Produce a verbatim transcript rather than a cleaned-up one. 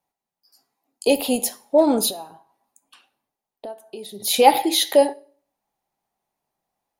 Ik hjit Honza, dat is in Tsjechyske